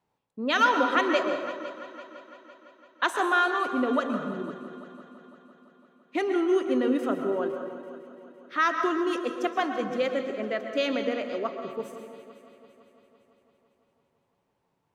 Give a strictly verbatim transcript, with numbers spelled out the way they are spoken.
ñalawma hande o asamano ina waɗi duulo hendu ndu ina wifa doole haa tolni e capanɗe jeetati e nder temedere e waktu fof